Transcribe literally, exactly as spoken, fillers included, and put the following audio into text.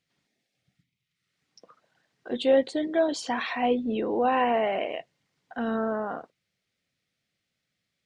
我觉得尊重小孩以外，嗯、